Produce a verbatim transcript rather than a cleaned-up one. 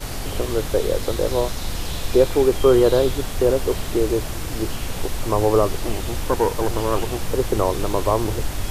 kan man säga. Så det var det tåget började i gruppspelet och, det, och man var väl aldrig ohoppad på eller man var aldrig hoppad i finalen när man vann mot